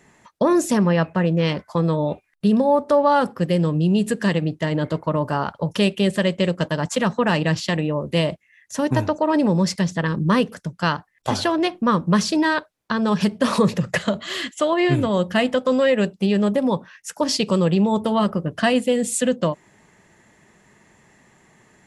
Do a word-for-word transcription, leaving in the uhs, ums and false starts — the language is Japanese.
音声もやっぱりね、このリモートワークでの耳疲れみたいなところがを経験されている方がちらほらいらっしゃるようで、そういったところにももしかしたらマイクとか、多少ね、まあ、マシなあのヘッドホンとか、そういうのを買い整えるっていうのでも、少しこのリモートワークが改善すると